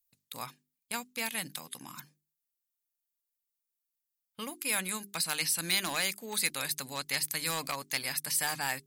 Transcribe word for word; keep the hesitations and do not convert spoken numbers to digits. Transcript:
ja oppia rentoutumaan. Lukion jumppasalissa meno ei kuusitoistavuotiaasta joogautelijasta säväyttänyt.